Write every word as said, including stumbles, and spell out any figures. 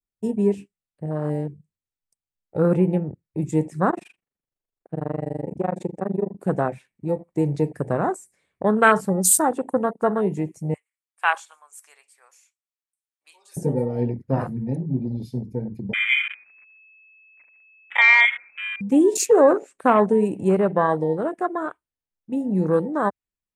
bir e, öğrenim ücreti var. E, gerçekten yok kadar, yok denecek kadar az. Ondan sonra sadece konaklama ücretini karşılamanız gerekiyor. Ne kadar aylık tahminen birinci sınıftan itibaren? Değişiyor kaldığı yere bağlı olarak ama bin euronun altında.